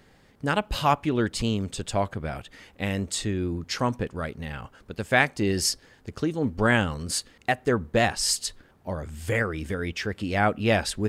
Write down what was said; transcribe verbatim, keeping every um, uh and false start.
not a popular team to talk about and to trumpet right now. But the fact is, the Cleveland Browns, at their best, are a very, very tricky out. Yes, with